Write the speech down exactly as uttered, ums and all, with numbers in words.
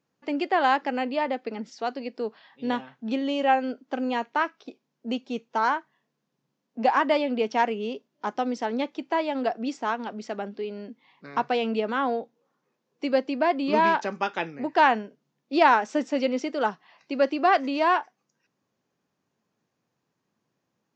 Ngeliatin kita lah, karena dia ada pengen sesuatu gitu. Nah, Iya. giliran ternyata ki di kita, nggak ada yang dia cari, atau misalnya kita yang nggak bisa, nggak bisa bantuin Nah, apa yang dia mau, tiba-tiba lu dia dicampakan ya? bukan, iya se sejenis itulah. Tiba-tiba dia